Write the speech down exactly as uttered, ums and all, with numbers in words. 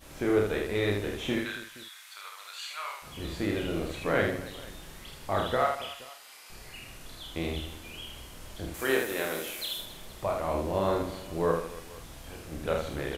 through at the edge, it shoots. So that when the snow receded in the spring, our gut and, and free of damage, but our lawns were decimated.